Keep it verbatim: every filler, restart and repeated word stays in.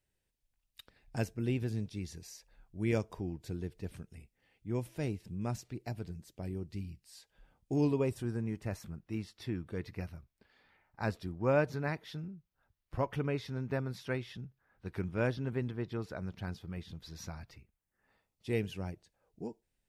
As believers in Jesus, we are called to live differently. Your faith must be evidenced by your deeds. All the way through the New Testament, these two go together, as do words and action, proclamation and demonstration, the conversion of individuals, and the transformation of society. James writes, what